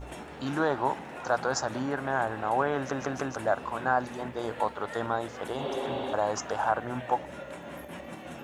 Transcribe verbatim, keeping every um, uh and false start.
Y luego trato de salirme, dar una vuelta, hablar con alguien de otro tema diferente para despejarme un poco.